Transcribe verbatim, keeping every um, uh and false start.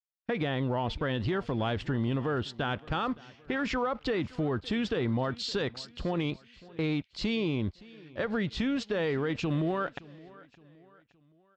Hey gang, Ross Brand here for Livestream Universe dot com. Here's your update for Tuesday, March sixth, twenty eighteen. Every Tuesday, Rachel Moore